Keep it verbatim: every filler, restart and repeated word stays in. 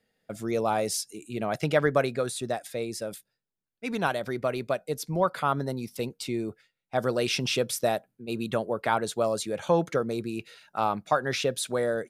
I've realized, you know, I think everybody goes through that phase of, maybe not everybody, but it's more common than you think to have relationships that maybe don't work out as well as you had hoped, or maybe um, partnerships where